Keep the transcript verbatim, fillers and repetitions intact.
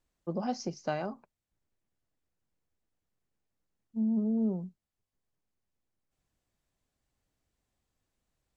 너도 할 수 있어요? 음,